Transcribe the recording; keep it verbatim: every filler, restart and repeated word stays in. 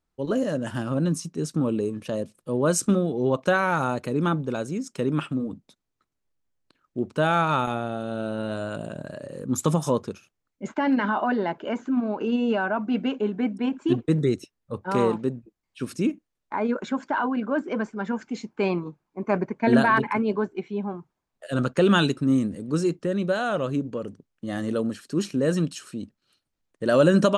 والله انا هو انا نسيت اسمه ولا ايه، مش عارف. هو اسمه، هو بتاع كريم عبد العزيز، كريم محمود، وبتاع آه، مصطفى خاطر. استنى هقول لك اسمه ايه يا ربي، بي البيت بيتي. البيت بيتي، اوكي اه. البيت بيتي. شفتيه؟ ايوه شفت اول جزء بس ما شفتش التاني، انت بتتكلم لا بقى عن بص، انهي جزء فيهم؟ انا بتكلم عن الاثنين. الجزء الثاني بقى رهيب برضو، يعني لو ما شفتوش لازم تشوفيه. الاولاني طبعا